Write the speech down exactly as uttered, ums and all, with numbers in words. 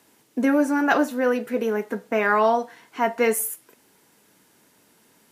There was one that was really pretty, like the barrel had this